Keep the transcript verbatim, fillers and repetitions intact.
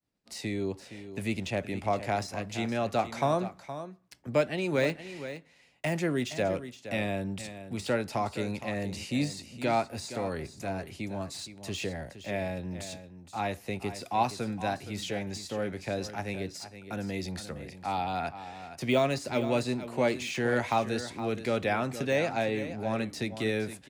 to the Vegan Champion Podcast at gmail dot com. But anyway, but anyway Andre reached, Andre out, reached out and, and we started talking, we started talking and he's, and he's got a story, got a story that he that wants, he wants to, share. to share. And, and I think it's I think awesome it's that awesome he's sharing this story because story I think it's, I think it's an amazing story. Amazing story. Uh, uh, to be honest, to be I, wasn't honest I wasn't quite sure how this would go down today. I wanted to give